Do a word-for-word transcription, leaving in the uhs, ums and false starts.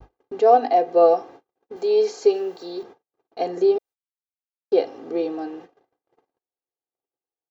John Eber, Lee Seng Gee, and Lim Kiat Raymond.